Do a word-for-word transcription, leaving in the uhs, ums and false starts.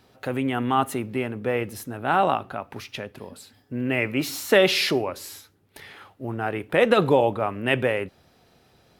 ka viņām mācību diena beidzas ne vēlākā pusčetros, nevis sešos. Un arī pedagogam nebeidz